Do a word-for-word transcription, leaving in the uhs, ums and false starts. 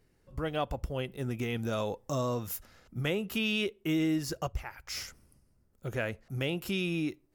bring up a point in the game, though, of Mankey is a patch. Okay? Mankey